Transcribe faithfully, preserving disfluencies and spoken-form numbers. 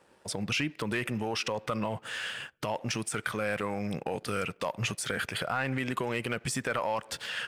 also unterschreibt und irgendwo steht dann noch Datenschutzerklärung oder datenschutzrechtliche Einwilligung, irgendetwas in dieser Art.